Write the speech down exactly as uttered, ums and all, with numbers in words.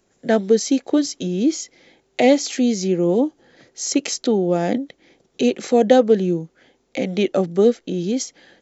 Number sequence is S three zero six two one eight four W and date of birth is